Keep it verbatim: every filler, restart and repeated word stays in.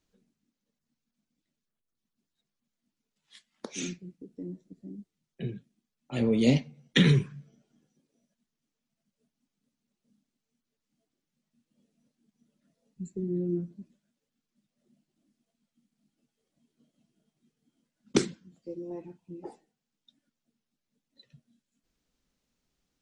Ai vô vé.